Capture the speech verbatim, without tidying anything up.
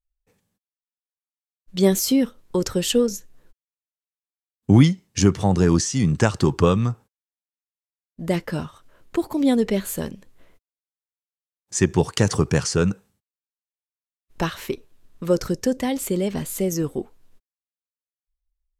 Bien sûr, autre chose. Oui, je prendrai aussi une tarte aux pommes. D'accord. Pour combien de personnes? C'est pour quatre personnes. Parfait. Votre total s'élève à seize euros.